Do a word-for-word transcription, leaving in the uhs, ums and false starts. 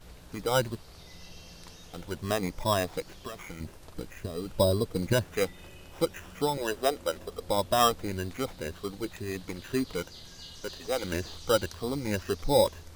He died with and with many pious expressions that showed, by look and gesture, such strong resentment at the barbarity and injustice with which he had been treated, that his enemies spread a calumnious report